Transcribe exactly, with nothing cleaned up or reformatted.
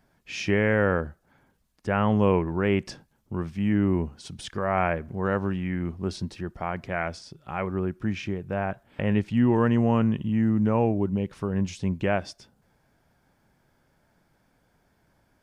share, download, rate, review, subscribe, wherever you listen to your podcasts. I would really appreciate that. And if you or anyone you know would make for an interesting guest,